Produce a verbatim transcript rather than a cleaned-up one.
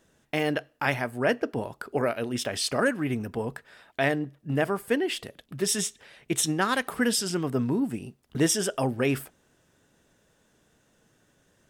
And I have read the book, or at least I started reading the book, and never finished it. This is, it's not a criticism of the movie. This is a Rafe.